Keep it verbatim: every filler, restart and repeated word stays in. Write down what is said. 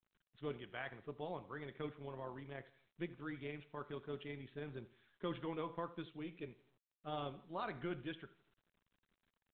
Let's go ahead and get back into football and bring in a coach from one of our RE/MAX Big Three games, Park Hill coach Andy Sims. And, Coach, going to Oak Park this week, and um, a lot of good district